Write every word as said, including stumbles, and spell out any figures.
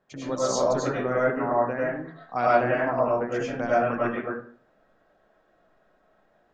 She was also deployed to Northern Ireland on Operation Barren Multiple